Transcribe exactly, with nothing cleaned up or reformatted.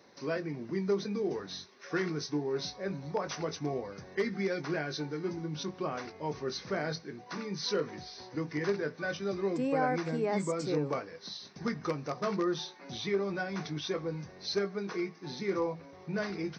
sliding windows and doors, frameless doors, and much much more. A B L Glass and Aluminum Supply offers fast and clean service. Located at National Road, Palanginan, Iba, Zambales. With contact numbers zero nine two seven, seven eight zero, nine eight